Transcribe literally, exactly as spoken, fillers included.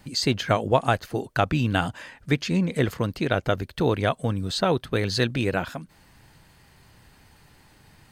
Siġra waqgħet fuq kabina viċin il-frontiera ta' Victoria u New South Wales il-bieraħ.